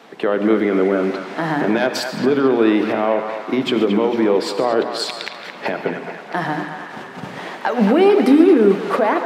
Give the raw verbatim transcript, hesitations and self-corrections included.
Backyard moving in the wind. Uh-huh. And that's literally how each of the mobiles starts happening. Uh-huh. Uh, where do you craft